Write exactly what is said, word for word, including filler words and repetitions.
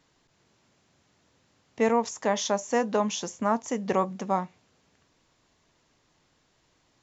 перовское шоссе дом шестнадцать дробь два